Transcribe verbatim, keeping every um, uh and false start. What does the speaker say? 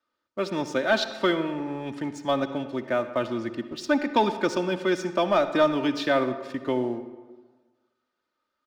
Mas não sei, acho que foi um fim de semana complicado para as duas equipas. Se bem que a qualificação nem foi assim tão má, tirando o Ricciardo que ficou